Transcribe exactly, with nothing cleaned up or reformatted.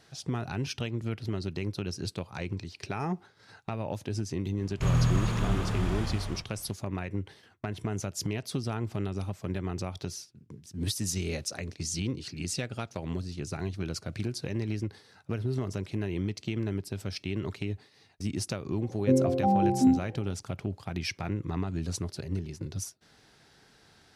erstmal anstrengend wird, dass man so denkt, so das ist doch eigentlich klar, aber oft ist es in den Situationen nicht klar und deswegen lohnt es sich, um Stress zu vermeiden, manchmal einen Satz mehr zu sagen von einer Sache, von der man sagt, das müsste sie ja jetzt eigentlich sehen, ich lese ja gerade, warum muss ich ihr sagen, ich will das Kapitel zu Ende lesen, aber das müssen wir unseren Kindern eben mitgeben, damit sie verstehen, okay, sie ist da irgendwo jetzt auf der vorletzten Seite oder ist gerade hochgradig spannend, Mama will das noch zu Ende lesen, das